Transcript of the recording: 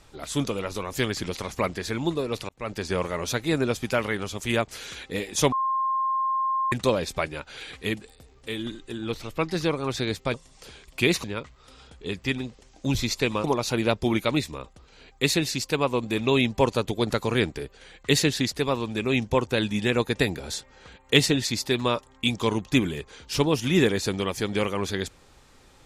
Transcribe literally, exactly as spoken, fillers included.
el asunto de las donaciones y los trasplantes, el mundo de los trasplantes de órganos. Aquí en el Hospital Reina Sofía eh, son en toda España. Eh, el, el, los trasplantes de órganos en España, que España eh, tienen un sistema como la sanidad pública misma. Es el sistema donde no importa tu cuenta corriente. Es el sistema donde no importa el dinero que tengas. Es el sistema incorruptible. Somos líderes en donación de órganos en España.